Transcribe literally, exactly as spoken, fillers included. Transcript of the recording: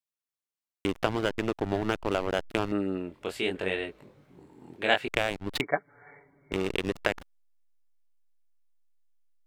Estamos haciendo como una colaboración, pues sí, entre gráfica y música. Eh, en esta